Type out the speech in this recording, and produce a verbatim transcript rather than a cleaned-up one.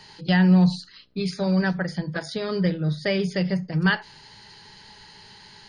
ya nos hizo una presentación de los seis ejes temáticos